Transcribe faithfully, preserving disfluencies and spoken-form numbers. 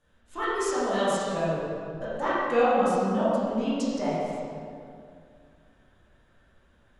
Find me someone else to go, but that girl must not bleed to death.